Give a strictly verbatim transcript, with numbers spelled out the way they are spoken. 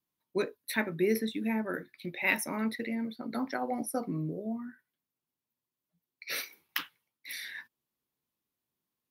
what type of business you have or can pass on to them or something? Don't y'all want something more?